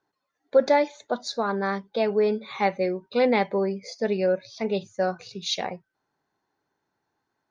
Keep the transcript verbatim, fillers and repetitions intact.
Bwdhaeth Botswana, Gewyn, Heddiw, Glynebwy, Storïwr, Llangeitho, Lleisiau.